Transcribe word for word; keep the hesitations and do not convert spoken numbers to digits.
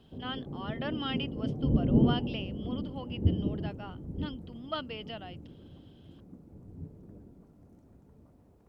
ನಾನು ಆರ್ಡರ್ ಮಾಡಿದ ವಸ್ತು ಬರೋವಾಗಲೇ ಮುರಿದು ಹೋಗಿದ್ದನ್ನು ನೋಡಿದಾಗ ನಂಗೆ ತುಂಬ ಬೇಜಾರಾಯಿತು.